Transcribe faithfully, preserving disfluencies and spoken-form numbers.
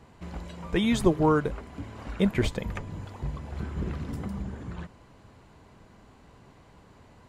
They use the word interesting.